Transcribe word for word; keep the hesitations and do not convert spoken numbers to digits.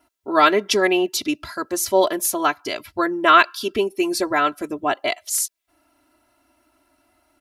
We're on a journey to be purposeful and selective. We're not keeping things around for the what ifs.